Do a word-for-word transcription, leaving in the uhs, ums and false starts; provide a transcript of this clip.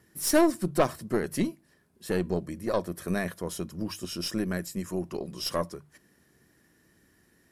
Zelf bedacht, Bertie, zei Bobby, die altijd geneigd was het Woesterse slimheidsniveau te onderschatten.